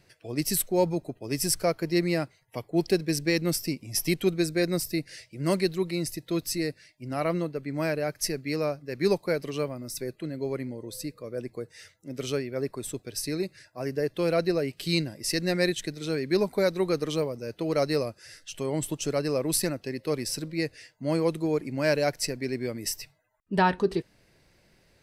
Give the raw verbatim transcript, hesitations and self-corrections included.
policijsku obuku, policijska akademija, fakultet bezbednosti, institut bezbednosti i mnoge druge institucije i naravno da bi moja reakcija bila da je bilo koja država na svetu, ne govorimo o Rusiji kao velikoj državi i velikoj supersili, ali da je to radila i Kina i Sjedinjene Američke Države i bilo koja druga država da je to uradila, što je u ovom slučaju radila Rusija na teritoriji Srbije, moj odgovor i moja reakcija bili bi vam isti. Darko Trifunović.